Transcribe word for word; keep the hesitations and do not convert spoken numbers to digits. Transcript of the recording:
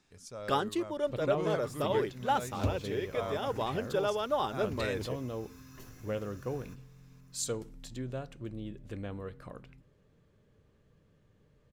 કાંચીપુરમ તરફના રસ્તાઓ એટલા સારા છે કે ત્યાં વાહન ચલાવવાનો આનંદ મળે છે. don't know where they're going. So to do that we need the memory card.